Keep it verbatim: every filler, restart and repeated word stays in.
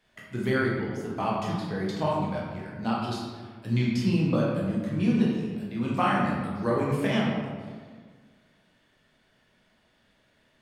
The variables that Bob Tewksbury is talking about here, not just a new team, but a new community, a new environment, a growing family.